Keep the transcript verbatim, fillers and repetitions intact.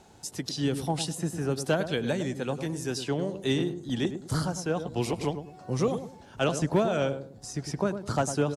qui franchissait ces obstacles. Là, il est à l'organisation et il est traceur. Bonjour Jean. Bonjour. Alors c'est quoi, euh, c'est, c'est quoi traceur?